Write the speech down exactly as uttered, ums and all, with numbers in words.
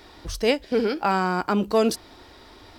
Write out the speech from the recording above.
Vostè, uh-huh. uh, em consta